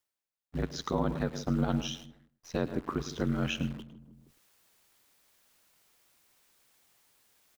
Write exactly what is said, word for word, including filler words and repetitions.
"Let's go and have some lunch," said the crystal merchant.